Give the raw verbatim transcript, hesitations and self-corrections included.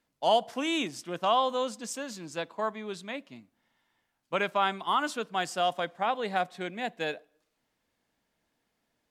all pleased with all those decisions that Corby was making. But if I'm honest with myself, I probably have to admit that